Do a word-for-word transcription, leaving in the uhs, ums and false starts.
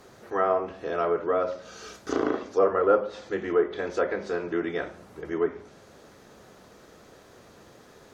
around, and I would rest, flutter my lips, maybe wait ten seconds and do it again. Maybe wait